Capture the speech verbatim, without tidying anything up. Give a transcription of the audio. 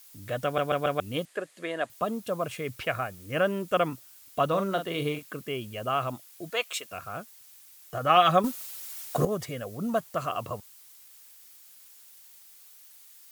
गतवर्षे नेतृत्वेन पञ्चवर्षेभ्यः निरन्तरं पदोन्नतेः कृते यदाहम् उपेक्षितः तदा अहं क्रोधेन उन्मत्तः अभवम्।